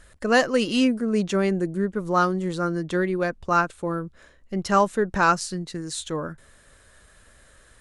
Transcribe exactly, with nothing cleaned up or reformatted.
Galletly eagerly joined the group of loungers on the dirty, wet platform, and Telford passed into the store.